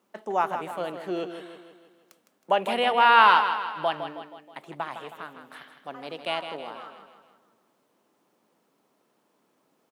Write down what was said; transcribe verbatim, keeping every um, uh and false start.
ตัวค่ะพี่เฟิร์นคือบอลแค่เรียกว่าบอลอธิบายให้ฟังค่ะบอลไม่ได้แก้ตัว